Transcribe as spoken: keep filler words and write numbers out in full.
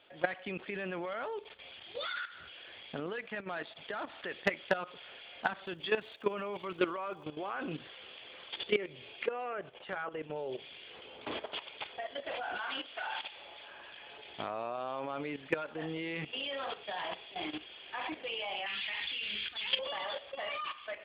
vacuum cleaning the world? Yeah! And look how much dust it picked up after just going over the rug once. Dear God, Charlie Mole. But look at what Mummy's got. Oh, Mummy's got the new... Real Dyson. I could be a um, vacuum cleaner.